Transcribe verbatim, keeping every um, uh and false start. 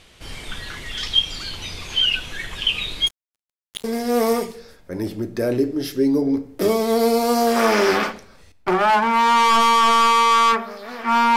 Wenn ich mit der Lippenschwingung